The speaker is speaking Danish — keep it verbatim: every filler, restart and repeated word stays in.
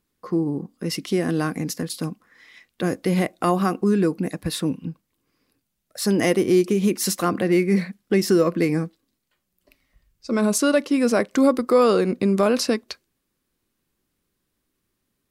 kunne risikere en lang anstaltsdom. Det afhang udelukkende af personen. Sådan er det ikke, helt så stramt er det ikke ridset op længere. Så man har siddet og kigget og sagt, du har begået en, en voldtægt,